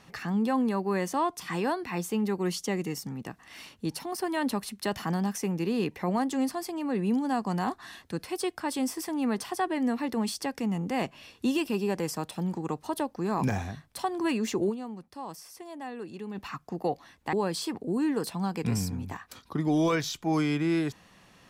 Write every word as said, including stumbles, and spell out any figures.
강경여고에서 자연 발생적으로 시작이 됐습니다. 이 청소년 적십자 단원 학생들이 병원 중인 선생님을 위문하거나 또 퇴직하신 스승님을 찾아뵙는 활동을 시작했는데 이게 계기가 돼서 전국으로 퍼졌고요. 네. 천구백육십오 년부터 스승의 날로 이름을 바꾸고 오월 십오일로 정하게 됐습니다. 음, 그리고 오월 십오일이